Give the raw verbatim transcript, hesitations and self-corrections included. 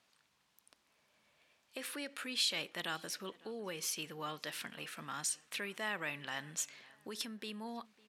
If we appreciate that others will always see the world differently from us through their own lens, we can be more